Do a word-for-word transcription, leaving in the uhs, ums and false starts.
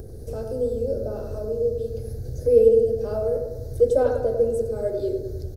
talking to you about how we will be creating the power, the drop that brings the power to you.